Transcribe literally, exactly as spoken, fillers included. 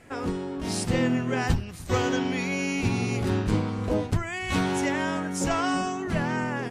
Standing right in front of me.